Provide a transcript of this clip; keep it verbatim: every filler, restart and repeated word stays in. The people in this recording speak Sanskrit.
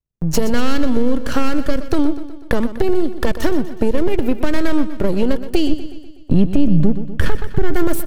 जनान् मूर्खान् कर्तुं कम्पेनी कथं पिरमिड् विपणनं प्रयुनक्ति इति दुःखप्रदमस्ति।